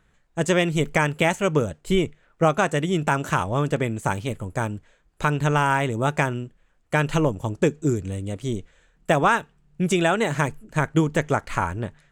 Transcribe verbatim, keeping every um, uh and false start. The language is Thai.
อาจจะเป็นเหตุการณ์แก๊สระเบิดที่เราก็อาจจะได้ยินตามข่าวว่ามันจะเป็นสาเหตุของการพังทลายหรือว่าการการถล่มของตึกอื่นอะไรเงี้ยพี่แต่ว่าจริงๆแล้วเนี่ยหากหากดูจากหลักฐานน่ะ